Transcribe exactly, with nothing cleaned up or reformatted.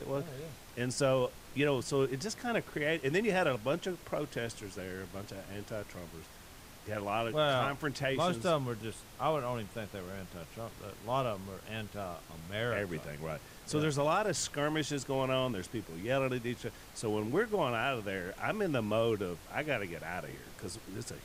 it was. Oh, yeah. And so, you know, so it just kind of created, and then you had a bunch of protesters there, a bunch of anti-Trumpers. You had a lot of well, confrontations. Most of them were just, I would only think they were anti-Trump. A lot of them were anti-America. Everything, right. So yeah. there's a lot of skirmishes going on. There's people yelling at each other. So when we're going out of there, I'm in the mode of, I got to get out of here because it's a